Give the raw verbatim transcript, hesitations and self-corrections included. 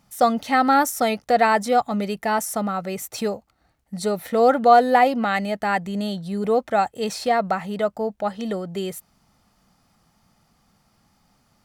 सङ्ख्यामा संयुक्त राज्य अमेरिका समावेश थियो, जो फ्लोरबललाई मान्यता दिने युरोप र एसियाबाहिरको पहिलो देश।